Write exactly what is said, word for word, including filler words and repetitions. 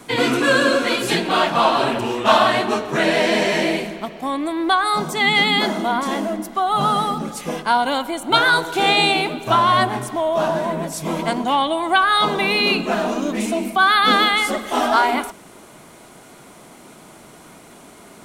It's moving in my heart, I will pray. Upon the mountain, my Lord spoke. Out of his mouth came fire and smoke. And all around me looked so fine. I asked